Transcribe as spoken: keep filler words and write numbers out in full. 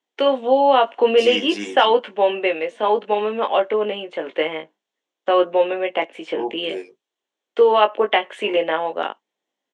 तो वो आपको जी, मिलेगी जी, जी। साउथ बॉम्बे में। साउथ बॉम्बे में ऑटो नहीं चलते हैं, साउथ बॉम्बे में टैक्सी चलती है। ओके। तो आपको टैक्सी लेना होगा।